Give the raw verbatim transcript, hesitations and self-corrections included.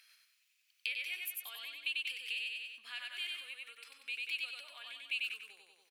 Athens Olympic থেকে ভারতের হয়ে প্রথম ব্যক্তিগত অলিম্পিক রূপো।